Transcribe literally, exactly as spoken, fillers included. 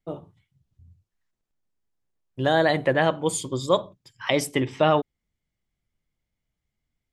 اه. لا لا، انت دهب بص بالظبط عايز تلفها